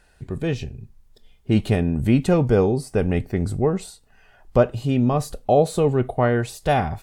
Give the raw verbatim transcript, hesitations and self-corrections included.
provision. He can veto bills that make things worse, but he must also require staff